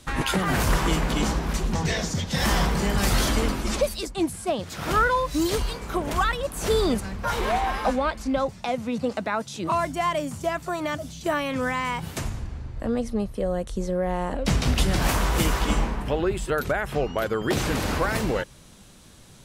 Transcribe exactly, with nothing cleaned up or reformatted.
Can I kick it? Yes, we can. Can I kick it? This is insane. Turtle Mutant Karate Teens. I want to know everything about you. Our dad is definitely not a giant rat. That makes me feel like he's a rat. Can I kick it? Police are baffled by the recent crime wave.